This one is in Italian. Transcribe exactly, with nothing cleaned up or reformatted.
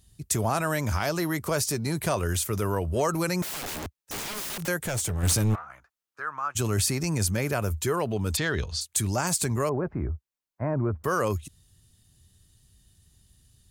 to honoring highly requested new colors for their award-winning their customers in mind. Their modular seating is made out of durable materials to last and grow with you. And with Burrow,